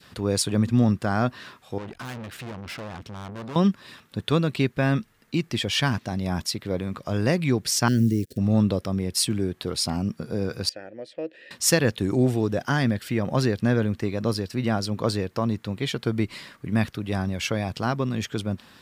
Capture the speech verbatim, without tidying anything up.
ez, hogy amit mondtál, hogy állj meg fiam a saját lábadon, hogy tulajdonképpen itt is a sátán játszik velünk. A legjobb szándékú mondat, ami egy szülőtől szán, ö, származhat, szerető, óvó, de állj meg fiam, azért nevelünk téged, azért vigyázunk, azért tanítunk, és a többi, hogy meg tudj állni a saját lábadon, és közben